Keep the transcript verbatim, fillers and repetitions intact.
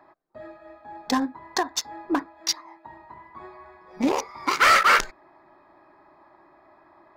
Don't touch my child.